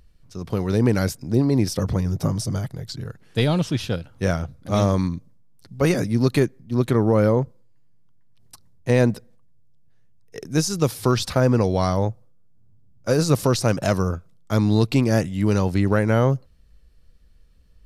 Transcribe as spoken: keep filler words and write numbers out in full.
to the point where they may not, they may need to start playing the Thomas the Mack next year. They honestly should. Yeah. I mean, um, but yeah, you look at you look at Arroyo, and this is the first time in a while. This is the first time ever I'm looking at U N L V right now,